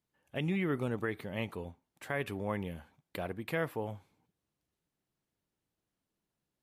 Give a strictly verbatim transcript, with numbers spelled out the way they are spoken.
I knew you were going to break your ankle. Tried to warn you. Gotta be careful.